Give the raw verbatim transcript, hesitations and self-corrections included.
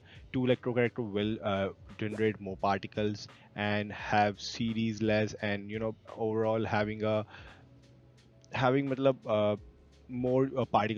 two electron reactor will uh, generate more particles and have series less, and you know overall having a having matlab, uh, more uh, particles